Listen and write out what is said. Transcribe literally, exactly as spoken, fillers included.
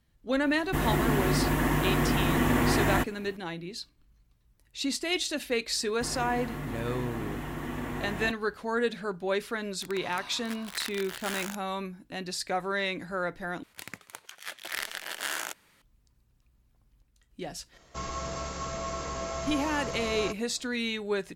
When Amanda Palmer was eighteen, so back in the mid nineties, she staged a fake suicide. No. And then recorded her boyfriend's reaction to coming home and discovering her apparent... Yes. He had a history with